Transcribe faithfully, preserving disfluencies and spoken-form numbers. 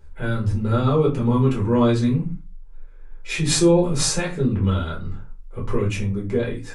And now, at the moment of rising, she saw a second man approaching the gate.